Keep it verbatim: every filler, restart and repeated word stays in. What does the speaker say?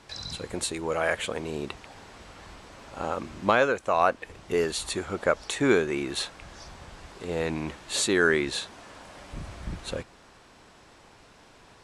so I can see what I actually need. Um, my other thought is to hook up two of these in series. So I